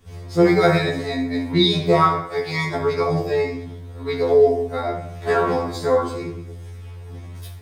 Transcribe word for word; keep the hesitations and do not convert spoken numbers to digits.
So we go ahead and, and, and read down again, and read the whole thing, read the whole uh, parable of the sower seed.